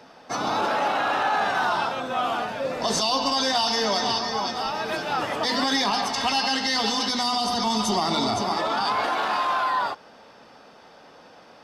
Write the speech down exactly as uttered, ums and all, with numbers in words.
और ज़ौक़ वाले आ गए हो, एक बारी हाथ खड़ा करके हुजूर के नाम वास्ते बोल सुभान अल्लाह।